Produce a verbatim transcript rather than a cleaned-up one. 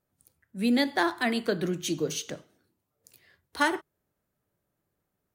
विनता आणि कद्रूची गोष्ट. फार